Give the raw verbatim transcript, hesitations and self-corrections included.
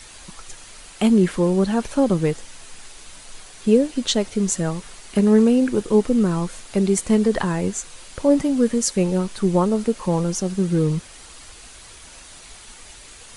What any fool would have thought of it? Here he checked himself, and remained with open mouth and distended eyes, pointing with his finger to one of the corners of the room.